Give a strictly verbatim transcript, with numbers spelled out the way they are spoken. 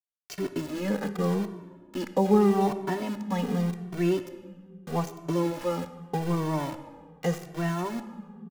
to a year ago, the overall unemployment rate was lower overall as well